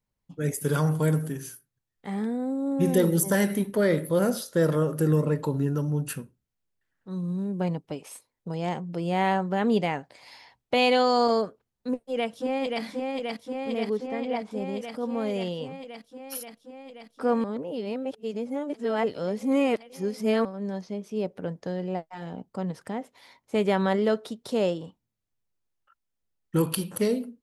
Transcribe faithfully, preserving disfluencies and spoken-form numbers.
Las historias son fuertes. Si te Ah, gusta ese tipo de cosas, te, ro- te lo recomiendo mucho. mm, bueno, pues voy a, voy a, voy a mirar. Pero mira que Mira que, mira que, me mira que, gustan mira las que, series mira que, como mira que, de, mira que, mira que, mira que. como nivel investigación visual o sea, no sé si de pronto la conozcas, se llama Loki K. Loki K.